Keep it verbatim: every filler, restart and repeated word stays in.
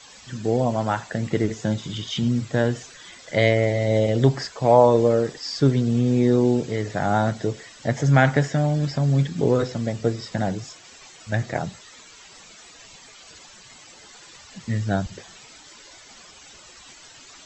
muito boa, uma marca interessante de tintas. É, Lux Color, Souvenir, exato. Essas marcas são, são muito boas, são bem posicionadas no mercado. Exato.